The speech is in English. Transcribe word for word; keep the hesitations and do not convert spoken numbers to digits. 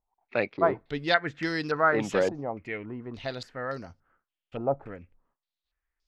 Thank you. Right. But that was during the Ryan Sessegnon deal, leaving Hellas Verona for Lokeren.